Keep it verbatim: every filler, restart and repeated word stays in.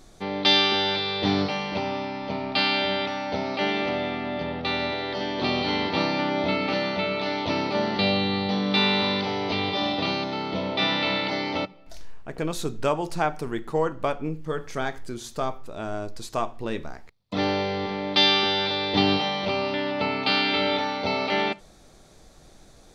I can also double tap the record button per track to stop uh, to stop playback.